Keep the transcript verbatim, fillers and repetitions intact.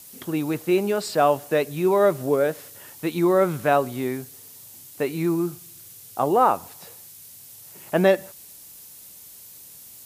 deeply within yourself that you are of worth, that you are of value, that you are loved. And that